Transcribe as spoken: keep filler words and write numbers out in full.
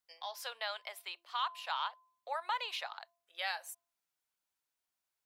also known as the pop shot or money shot. Yes.